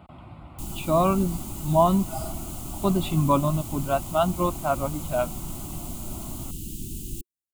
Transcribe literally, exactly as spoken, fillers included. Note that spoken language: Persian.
چارلز مانکس خودش این بالون قدرتمند رو طراحی کرد.